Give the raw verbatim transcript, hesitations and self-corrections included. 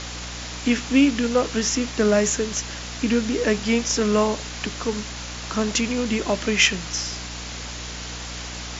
If we do not receive the license, it will be against the law to com- continue the operations.